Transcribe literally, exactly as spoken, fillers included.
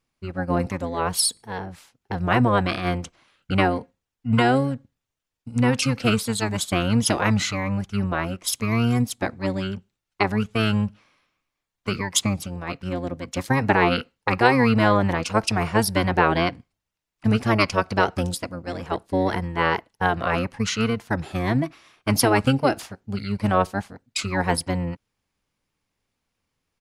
we were going through the loss of, of my mom, and, you know, no, no two cases are the same. So I'm sharing with you my experience, but really everything that you're experiencing might be a little bit different. But I, I got your email, and then I talked to my husband about it, and we kind of talked about things that were really helpful and that um, I appreciated from him. And so I think what, for, what you can offer for, to your husband